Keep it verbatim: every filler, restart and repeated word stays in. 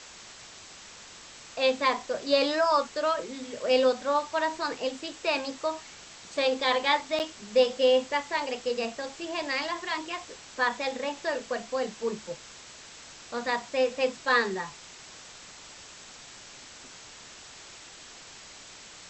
Exacto. Y el otro, el otro corazón, el sistémico, se encarga de, de que esta sangre que ya está oxigenada en las branquias pase al resto del cuerpo del pulpo. O sea, se, se expanda.